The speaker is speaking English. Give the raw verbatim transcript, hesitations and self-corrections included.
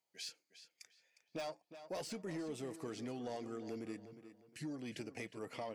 Now, while superheroes are, of course, no longer limited purely to the paper or comic